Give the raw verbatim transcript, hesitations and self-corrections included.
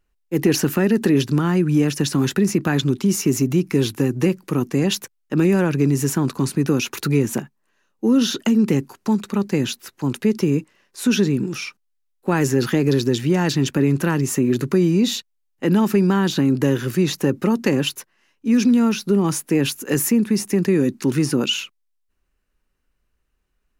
É terça-feira, três de maio, e estas são as principais notícias e dicas da DECO Proteste, a maior organização de consumidores portuguesa. Hoje, em deco ponto proteste ponto pt, sugerimos quais as regras das viagens para entrar e sair do país, a nova imagem da revista Proteste e os melhores do nosso teste a cento e setenta e oito televisores.